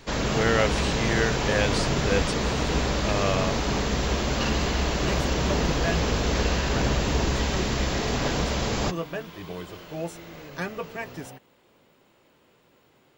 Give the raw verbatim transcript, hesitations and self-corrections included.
whereof here as that uh, the Bentley boys, of course, and the practice